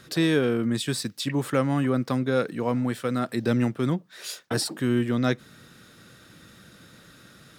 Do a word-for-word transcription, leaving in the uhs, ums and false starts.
Euh, messieurs, c'est Thibaut Flament, Yohan Tanga, Yoram Moefana et Damien Penaud. Est-ce qu'il y en a